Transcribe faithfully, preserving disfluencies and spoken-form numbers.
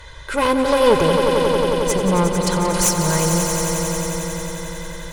Grand lady, said Margaret, half smiling,